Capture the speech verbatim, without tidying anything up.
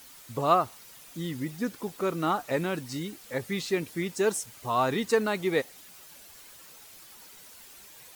ಬಾ, ಈ ವಿದ್ಯುತ್ ಕುಕ್ಕರ್ನ ಎನರ್ಜಿ ಎಫಿಷಿಯಂಟ್ ಫೀಚರ್ಸ್ ಭಾರಿ ಚೆನ್ನಾಗಿವೆ.